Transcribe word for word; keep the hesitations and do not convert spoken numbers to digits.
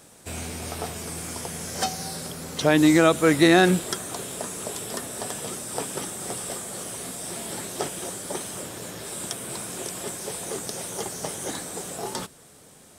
Tightening it up again.